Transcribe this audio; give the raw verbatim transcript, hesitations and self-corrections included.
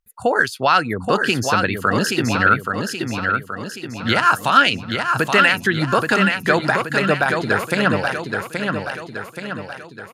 Of course, while you're course, booking somebody for misdemeanor, for misdemeanor, for misdemeanor, yeah, fine, yeah. But fine, then after you yeah. book them, then go back, they go back to their family, to their family, to their family, to their family.